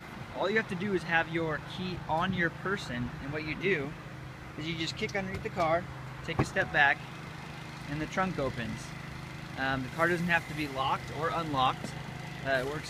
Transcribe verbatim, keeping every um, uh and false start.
All you have to do is have your key on your person, and what you do is you just kick underneath the car, take a step back, and the trunk opens. Um, the car doesn't have to be locked or unlocked. Uh, it works